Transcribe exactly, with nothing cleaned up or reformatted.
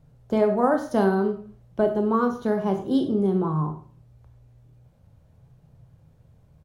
There were some, but the monster has eaten them all.